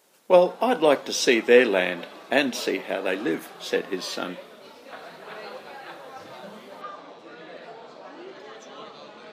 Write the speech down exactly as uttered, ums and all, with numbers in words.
"Well, I'd like to see their land and see how they live," said his son.